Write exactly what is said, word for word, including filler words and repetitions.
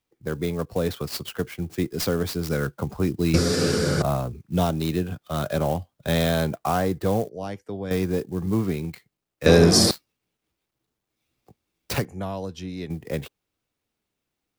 they're being replaced with subscription fee services that are completely um, non-needed uh, at all. And I don't like the way that we're moving as technology and, and